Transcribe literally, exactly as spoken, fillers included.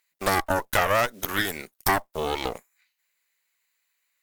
na ọkara green apụlụ.